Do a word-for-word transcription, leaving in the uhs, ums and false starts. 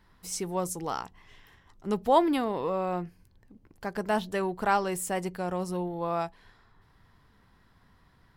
всего зла. Но помню, как однажды украла из садика розового